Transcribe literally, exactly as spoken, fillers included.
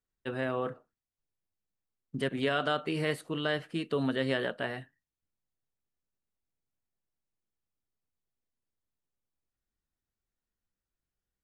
जब है। और जब याद आती है स्कूल लाइफ की तो मज़ा ही आ जाता है।